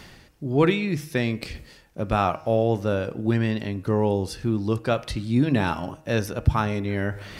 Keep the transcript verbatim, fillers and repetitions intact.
What do you think about all the women and girls who look up to you now as a pioneer